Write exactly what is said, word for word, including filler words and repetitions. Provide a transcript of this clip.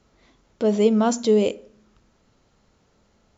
But they must do it.